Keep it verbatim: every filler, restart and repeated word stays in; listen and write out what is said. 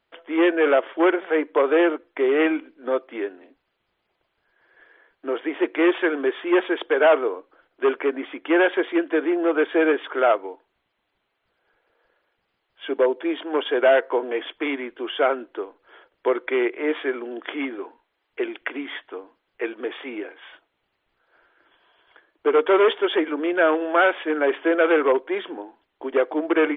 tiene la fuerza y poder que él no tiene. Nos dice que es el Mesías esperado, del que ni siquiera se siente digno de ser esclavo. Su bautismo será con Espíritu Santo, porque es el ungido, el Cristo, el Mesías. Pero todo esto se ilumina aún más en la escena del bautismo, cuya cumbre